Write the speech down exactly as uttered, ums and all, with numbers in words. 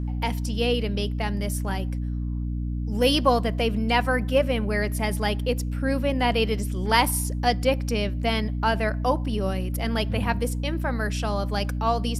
F D A to make them this like label that they've never given, where it says like it's proven that it is less addictive than other opioids, and like they have this infomercial of like all these